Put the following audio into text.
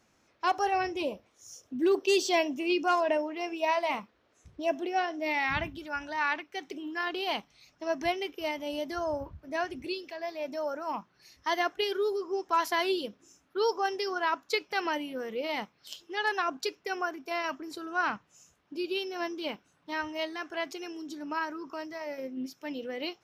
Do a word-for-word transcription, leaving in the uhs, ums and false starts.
அப்புறம் வந்து ப்ளூ கிஷன் திலீபாவோட உதவியால் எப்படியோ அந்த அடக்கிடுவாங்களா. அடக்கிறதுக்கு முன்னாடியே நம்ம பெண்ணுக்கு அதை ஏதோ அதாவது க்ரீன் கலரில் ஏதோ வரும், அது அப்படியே ரூகுக்கும் பாஸ் ஆகி ரூக் வந்து ஒரு அப்ஜெக்டாக மாறிடுவார். என்னடா நான் அப்ஜெக்டாக மாறிட்டேன் அப்படின்னு சொல்லுவான். திடீர்னு வந்து அவங்க எல்லாம் பிரச்சனையும் முடிஞ்சிடுமா, ரூக் வந்து மிஸ் பண்ணிடுவார்.